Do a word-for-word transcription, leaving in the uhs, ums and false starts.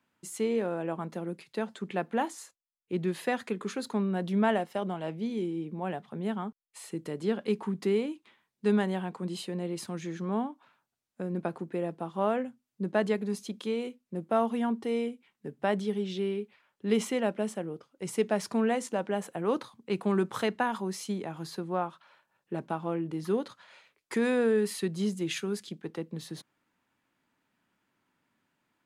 laisser euh, à leur interlocuteur toute la place et de faire quelque chose qu'on a du mal à faire dans la vie, et moi la première, hein, c'est-à-dire écouter de manière inconditionnelle et sans jugement, euh, ne pas couper la parole, ne pas diagnostiquer, ne pas orienter, ne pas diriger, laisser la place à l'autre. Et c'est parce qu'on laisse la place à l'autre et qu'on le prépare aussi à recevoir la parole des autres que se disent des choses qui peut-être ne se sont